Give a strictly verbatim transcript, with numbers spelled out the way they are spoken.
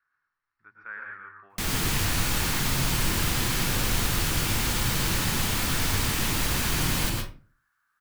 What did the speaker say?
The Taylor Report.